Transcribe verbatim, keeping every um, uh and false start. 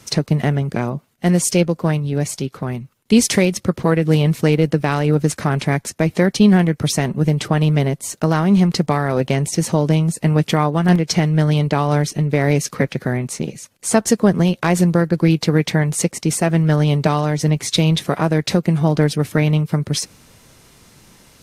token M and G O, and the stablecoin U S D Coin. These trades purportedly inflated the value of his contracts by thirteen hundred percent within twenty minutes, allowing him to borrow against his holdings and withdraw one hundred ten million dollars in various cryptocurrencies. Subsequently, Eisenberg agreed to return sixty-seven million dollars in exchange for other token holders refraining from pursuing